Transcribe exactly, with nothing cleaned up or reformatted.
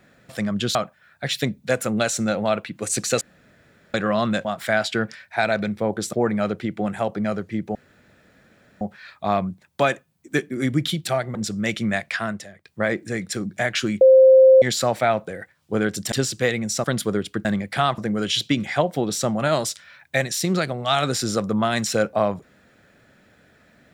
thing. I'm just out. I actually think that's a lesson that a lot of people successful later on that a lot faster had I been focused on supporting other people and helping other people. Um, but th- we keep talking about of making that contact, right? Like, to actually yourself out there, whether it's participating in some conference, whether it's presenting a conference, whether it's just being helpful to someone else. And it seems like a lot of this is of the mindset of